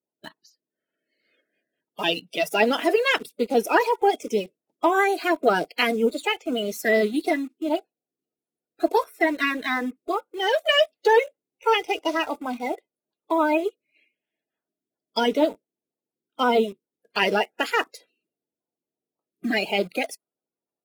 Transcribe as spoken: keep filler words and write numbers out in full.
naps. I guess I'm not having naps because I have work to do. I have work and you're distracting me, so you can, you know, pop off and, and, and what? No, no, don't try and take the hat off my head. I, I don't, I, I like the hat. My head gets